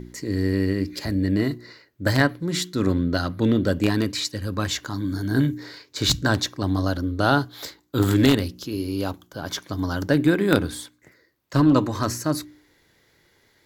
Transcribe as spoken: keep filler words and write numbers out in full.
kendini dayatmış durumda. Bunu da Diyanet İşleri Başkanlığı'nın çeşitli açıklamalarında övünerek yaptığı açıklamalarda görüyoruz. Tam da bu hassas